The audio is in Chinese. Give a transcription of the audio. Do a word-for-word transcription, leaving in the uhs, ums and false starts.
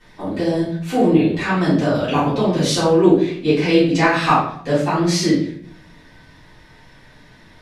哦，跟妇女她们的劳动的收入也可以比较好的方式。